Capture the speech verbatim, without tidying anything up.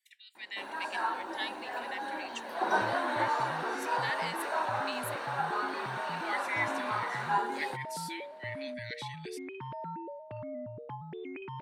for them to make it more timely connect to each other. So that is amazing. More for your story. Like it's so great how they actually listen.